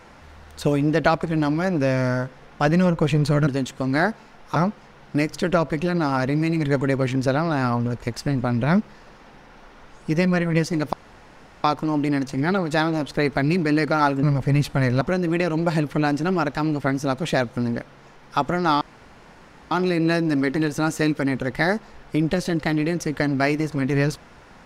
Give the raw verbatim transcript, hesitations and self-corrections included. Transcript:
So இந்த டாப்பிக்கில் நம்ம இந்த பதினோரு கொஷின்ஸோடு தெரிஞ்சுக்கோங்க. நெக்ஸ்ட் டாப்பிக்கில் நான் ரிமைனிங் இருக்கக்கூடிய கொஷின்ஸ் எல்லாம் நான் உங்களுக்கு எக்ஸ்பிளைன் பண்ணுறேன். இதே மாதிரி வீடியோஸ் நீங்கள் பார்க்கணும் அப்படின்னு நினச்சிங்கன்னா நம்ம சேனல் சப்ஸ்கிரைப் பண்ணி பெல் ஐக்கான் ஆல்ரெடி நம்ம ஃபினிஷ் பண்ணிடலாம். அப்புறம் இந்த வீடியோ ரொம்ப ஹெல்ப்ஃபுல்லாக இருந்துச்சுன்னா மறக்காம உங்கள் ஃப்ரெண்ட்ஸ் எல்லாருக்கும் ஷேர் பண்ணுங்கள். அப்புறம் நான் ஆன்லைனில் இந்த மெட்டீரியல்ஸ்லாம் சேல் பண்ணிகிட்ருக்கேன். Interested candidates you can buy this materials